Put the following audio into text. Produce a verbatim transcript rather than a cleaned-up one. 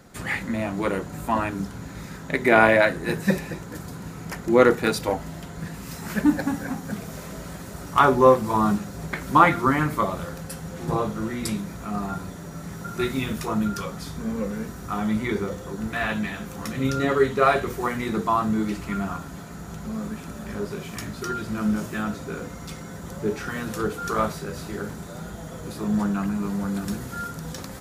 Man, what a fine a guy. I, it, what a pistol. I love Bond. My grandfather loved reading um, the Ian Fleming books. Oh, right. I mean, he was a, a madman for him. And he never, he died before any of the Bond movies came out. Oh, that's a shame. Yeah, it was a shame. So we're just numbing up down to the, the transverse process here. Just a little more numbing, a little more numbing.